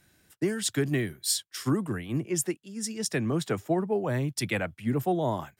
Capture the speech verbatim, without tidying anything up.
There's good news. TruGreen is the easiest and most affordable way to get a beautiful lawn.